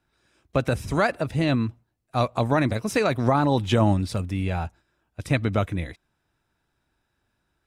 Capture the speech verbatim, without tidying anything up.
But the threat of him, a, a running back, let's say like Ronald Jones of the uh, Tampa Bay Buccaneers.